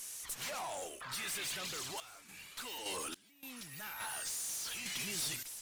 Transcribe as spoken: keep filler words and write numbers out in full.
Yo, this is number one. Colinas Hit Music.